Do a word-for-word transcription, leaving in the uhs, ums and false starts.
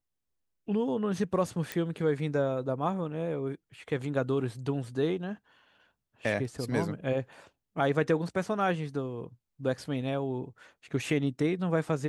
No, nesse próximo filme que vai vir da, da Marvel, né? Eu acho que é Vingadores Doomsday, né? Acho que É, esse é o isso nome. mesmo. É. Aí vai ter alguns personagens do, do X-Men, né? O, acho que o Channing Tatum vai fazer